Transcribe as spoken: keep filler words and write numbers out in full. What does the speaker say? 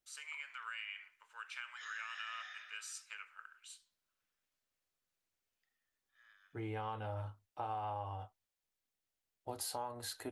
singing in the rain before channeling Rihanna in this hit of hers. Rihanna. Uh, what songs could